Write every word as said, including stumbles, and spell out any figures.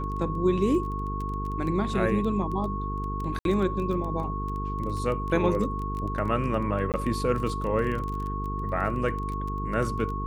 طب وليه ما نجمعش الاثنين اي دول مع بعض ونخليهم الاثنين دول مع بعض؟ بالظبط. فاهم و... قصدي؟ وكمان لما يبقى في سيرفيس قوية يبقى عندك ناس بت...